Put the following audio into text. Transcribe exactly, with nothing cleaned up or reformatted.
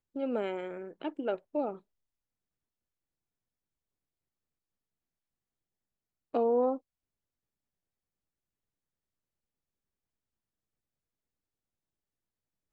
Nhưng mà áp lực quá à. Ồ,